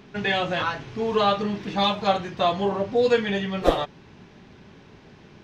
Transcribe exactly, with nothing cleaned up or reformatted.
ਤੂੰ ਰਾਤ ਨੂੰ ਪਿਸ਼ਾਬ ਕਰ ਦਿੱਤਾ, ਮੁਰ ਰੱਬੋ ਦੇ ਮਹੀਨੇ 'ਚ ਮੈਂ ਨਹਾਣਾ।